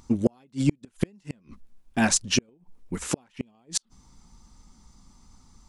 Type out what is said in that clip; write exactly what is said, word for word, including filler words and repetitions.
Why do you defend him? Asked Joe, with flashing eyes.